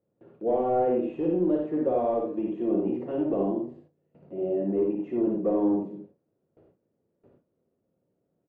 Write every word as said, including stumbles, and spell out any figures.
why you shouldn't let your dogs be chewing these kind of bones, and maybe chewing bones